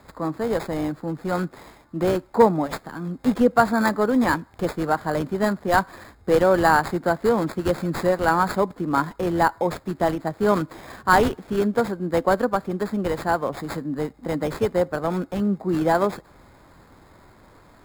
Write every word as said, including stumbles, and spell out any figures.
concellos en función de cómo están. ¿Y qué pasa en A Coruña? Que sí baja la incidencia, pero la situación sigue sin ser la más óptima en la hospitalización. Hay ciento setenta y cuatro pacientes ingresados y treinta y siete, perdón, en cuidados